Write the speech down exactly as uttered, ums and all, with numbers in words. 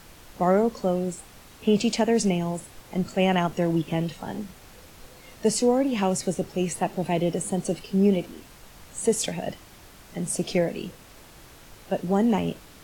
borrow clothes, paint each other's nails, and plan out their weekend fun. The sorority house was a place that provided a sense of community, sisterhood, and security. But one night,